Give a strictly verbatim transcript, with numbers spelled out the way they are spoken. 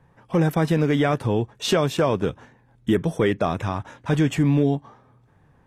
后来发现那个丫头笑笑的，也不回答他，他就去摸